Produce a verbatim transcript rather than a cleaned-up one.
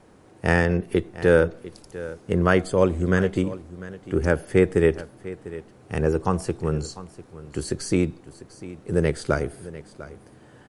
and it, uh, it uh, invites all humanity to have faith in it, and as a consequence to succeed in the next life.